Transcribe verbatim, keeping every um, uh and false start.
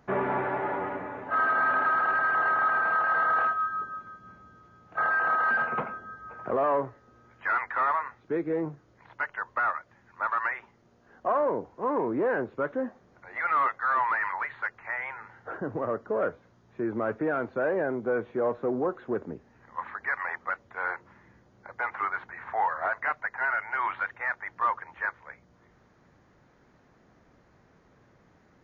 Hello? John Carlin? Speaking. Inspector Barrett. Remember me? Oh, oh, yeah, Inspector. Uh, you know a girl named Lisa Kane? Well, of course. She's my fiancée, and uh, she also works with me. Well, forgive me, but uh, I've been through this before. I've got the kind of news that can't be broken gently.